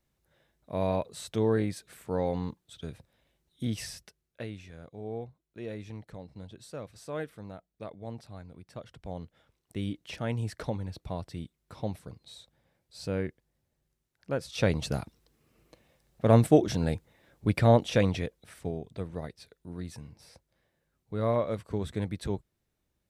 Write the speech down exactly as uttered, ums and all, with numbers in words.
are stories from sort of East Asia or the Asian continent itself. Aside from that, that one time that we touched upon the Chinese Communist Party conference. So let's change that. But unfortunately, we can't change it for the right reasons. We are, of course, going to be talking